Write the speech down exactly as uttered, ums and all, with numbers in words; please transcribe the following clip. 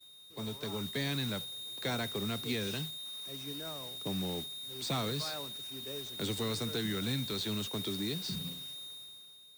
Cuando te golpean en la cara con una piedra, como sabes, eso fue bastante violento hace unos cuantos días.